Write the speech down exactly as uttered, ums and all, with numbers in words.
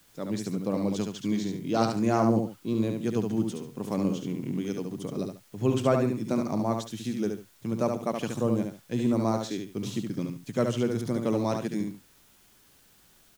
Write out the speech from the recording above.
Καμίστε με τώρα, μόλις έχω ξυπνήσει. Η άγνοιά μου είναι για τον Μπούτσο. Προφανώς είμαι για τον Μπούτσο. Αλλά το Volkswagen ήταν αμάξι του Χίτλερ και μετά από κάποια χρόνια έγινε αμάξι των χίπηδων. Και κάποιος λέει ότι αυτό είναι καλό marketing.